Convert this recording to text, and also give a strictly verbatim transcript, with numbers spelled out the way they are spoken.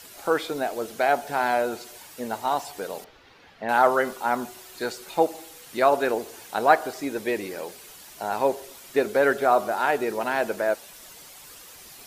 person that was baptized in the hospital. And I rem I'm just hope y'all did, a, I'd like to see the video. I hope did a better job than I did when I had to baptize.